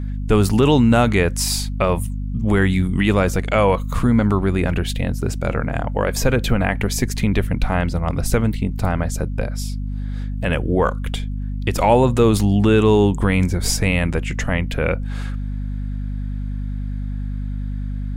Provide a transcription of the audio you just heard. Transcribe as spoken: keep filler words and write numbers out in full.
those little nuggets of where you realize like, oh, a crew member really understands this better now. Or I've said it to an actor sixteen different times, and on the seventeenth time I said this, and it worked. It's all of those little grains of sand that you're trying to